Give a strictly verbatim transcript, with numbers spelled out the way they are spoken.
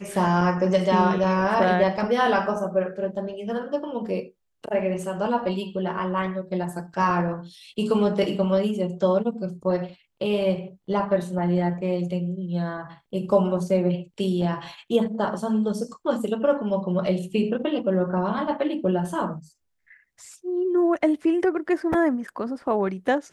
Exacto, ya, ya, Sí, ya, ya ha exacto. cambiado la cosa, pero, pero también interesante como que regresando a la película, al año que la sacaron, y como te, y como dices, todo lo que fue eh, la personalidad que él tenía, y cómo se vestía, y hasta, o sea, no sé cómo decirlo, pero como, como el filtro que le colocaban a la película, ¿sabes? Sí, no, el filtro creo que es una de mis cosas favoritas.